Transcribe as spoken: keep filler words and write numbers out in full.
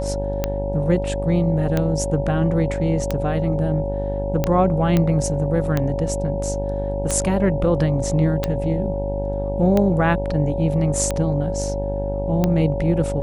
fields, the rich green meadows, the boundary trees dividing them, the broad windings of the river in the distance, the scattered buildings near to view, all wrapped in the evening's stillness, all made beautiful